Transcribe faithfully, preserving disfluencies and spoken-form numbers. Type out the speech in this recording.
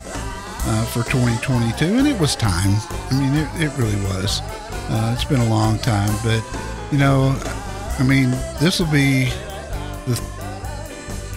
uh, for twenty twenty-two, and it was time. I mean, it, it really was. Uh, it's been a long time, but, you know, I mean, this will be the